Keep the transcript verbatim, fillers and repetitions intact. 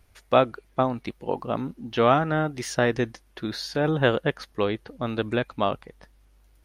Bug bounty program, Joanna decided to sell her exploit on the black market.